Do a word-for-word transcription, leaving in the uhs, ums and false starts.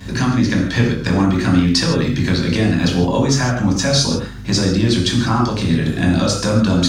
the company's going to pivot. They want to become a utility because, again, as will always happen with Tesla, his ideas are too complicated, and us dum-dums